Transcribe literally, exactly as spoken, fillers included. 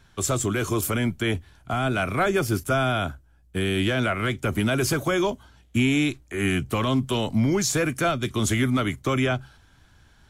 Los azulejos frente a las Rayas, está eh, ya en la recta final ese juego, y eh, Toronto muy cerca de conseguir una victoria